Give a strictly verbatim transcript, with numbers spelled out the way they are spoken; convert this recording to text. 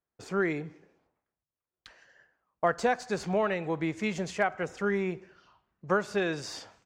three. Our text this morning will be Ephesians chapter three, verses